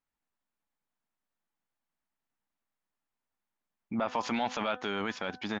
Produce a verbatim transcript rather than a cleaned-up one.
Bah forcément, ça va te, oui, ça va t'épuiser.